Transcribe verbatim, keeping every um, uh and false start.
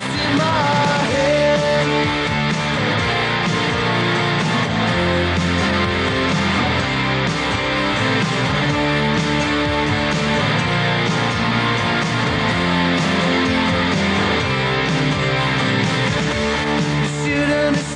In my head. You should understand.